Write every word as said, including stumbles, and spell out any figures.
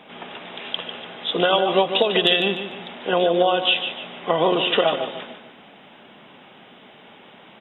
So now we'll go plug it in, and we'll watch our hose travel.